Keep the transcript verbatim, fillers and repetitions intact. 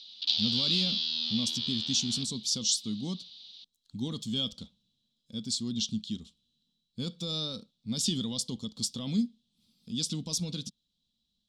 На дворе у нас теперь тысяча восемьсот пятьдесят шестой год, город Вятка. Это сегодняшний Киров. Это на северо-восток от Костромы. Если вы посмотрите